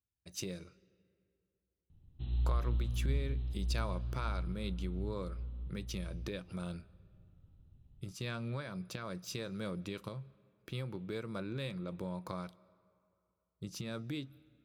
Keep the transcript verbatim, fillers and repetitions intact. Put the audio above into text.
acel. Kot obi cwer i cawa apar me i dyewor me ceng adek man. I ceng angwen cawa acel me odiko piny obiro bedo maleng labongo kot. I ceng abic